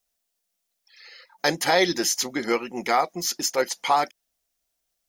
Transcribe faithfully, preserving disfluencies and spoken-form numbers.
Ein Teil des zugehörigen Gartens ist als Park